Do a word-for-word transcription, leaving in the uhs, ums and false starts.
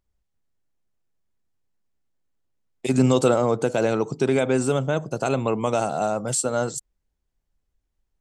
ايه دي النقطه اللي انا قلت لك عليها؟ لو كنت رجع بيا الزمن فانا كنت هتعلم برمجه، آه، مثلا.